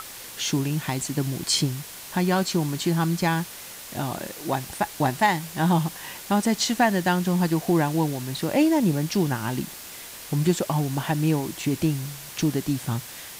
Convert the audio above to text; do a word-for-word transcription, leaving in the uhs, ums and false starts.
属灵孩子的母亲，她邀请我们去他们家呃晚饭晚饭，然后然后在吃饭的当中，她就忽然问我们说：“哎，那你们住哪里？”我们就说：“哦，我们还没有决定住的地方。”